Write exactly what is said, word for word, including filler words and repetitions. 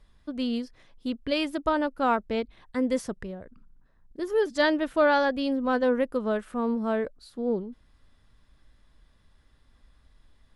these, he placed upon a carpet and disappeared. This was done before Aladdin's mother recovered from her swoon.